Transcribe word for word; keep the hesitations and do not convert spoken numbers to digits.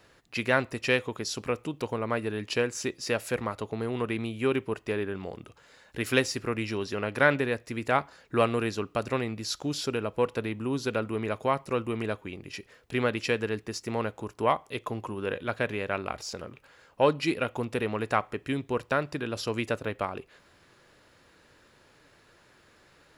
gigante ceco che soprattutto con la maglia del Chelsea si è affermato come uno dei migliori portieri del mondo. Riflessi prodigiosi e una grande reattività lo hanno reso il padrone indiscusso della porta dei Blues dal duemilaquattro al duemilaquindici, prima di cedere il testimone a Courtois e concludere la carriera all'Arsenal. Oggi racconteremo le tappe più importanti della sua vita tra i pali.